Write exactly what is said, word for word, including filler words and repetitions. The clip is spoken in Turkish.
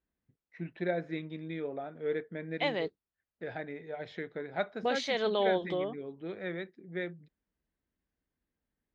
kültürel zenginliği olan, öğretmenlerin de, Evet. eee, hani, aşağı yukarı hatta sadece Başarılı kültürel oldu. zenginliği olduğu, evet ve